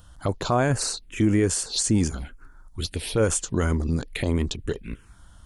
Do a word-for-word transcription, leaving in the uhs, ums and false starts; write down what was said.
how Caius Julius Caesar was the first Roman that came into Britain.